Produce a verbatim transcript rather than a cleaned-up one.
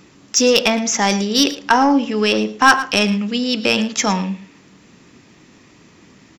J M Sali, Au Yue Pak and Wee Beng Chong.